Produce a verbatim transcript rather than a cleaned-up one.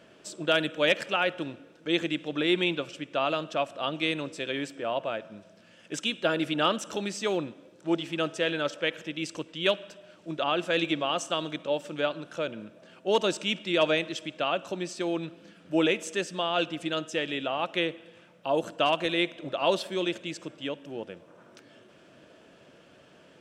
und eine Projektleitung, welche die Probleme in der Spitallandschaft angehen und seriös bearbeiten. Es gibt eine Finanzkommission, wo die finanziellen Aspekte diskutiert und allfällige Maßnahmen getroffen werden können. Oder es gibt die erwähnte Spitalkommission, wo letztes Mal die finanzielle Lage auch dargelegt und ausführlich diskutiert wurde.